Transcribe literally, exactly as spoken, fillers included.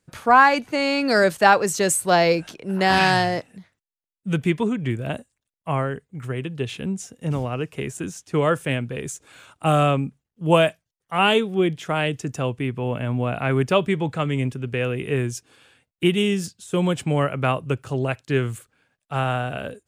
pride thing or if that was just like not. The people who do that are great additions in a lot of cases to our fan base. Um, what I would try to tell people and what I would tell people coming into the Bailey is it is so much more about the collective uh,